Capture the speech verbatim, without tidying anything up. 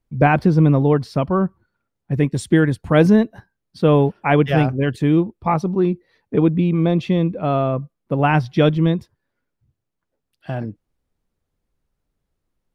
baptism and the Lord's Supper, I think the Spirit is present. So I would yeah. think there too, possibly it would be mentioned, uh, the Last Judgment. And